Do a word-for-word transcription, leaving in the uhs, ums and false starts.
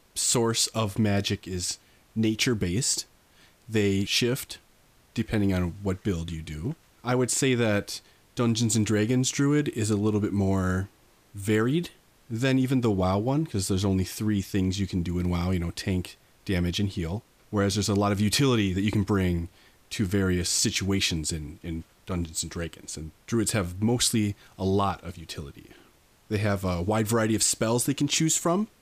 source of magic is nature-based. They shift depending on what build you do. I would say that Dungeons and Dragons Druid is a little bit more varied than even the WoW one, because there's only three things you can do in WoW, you know, tank, damage, and heal. Whereas there's a lot of utility that you can bring to various situations in, in Dungeons and Dragons. And Druids have mostly a lot of utility. They have a wide variety of spells they can choose from.